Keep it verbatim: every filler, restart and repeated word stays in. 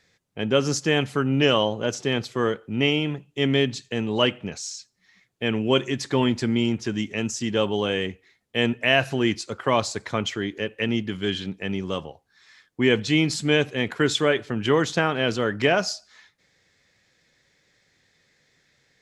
and doesn't stand for nil. That stands for name, image, and likeness, and what it's going to mean to the N C double A and athletes across the country at any division, any level. We have Gene Smith and Chris Wright from Georgetown as our guests.